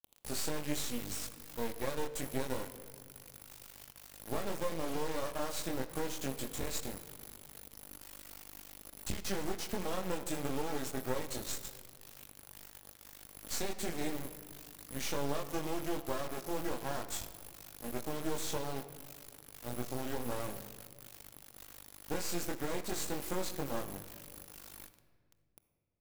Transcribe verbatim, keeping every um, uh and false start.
the Sadducees, they gathered together. One of them, a lawyer, asked him a question to test him. "Teacher, which commandment in the law is the greatest?" He said to him, "You shall love the Lord your God with all your heart, and with all your soul, and with all your mind. This is the greatest and first commandment.